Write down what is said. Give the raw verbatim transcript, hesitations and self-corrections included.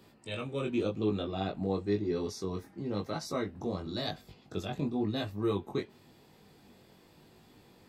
And I'm going to be uploading a lot more videos. So if, you know, if I start going left, because I can go left real quick.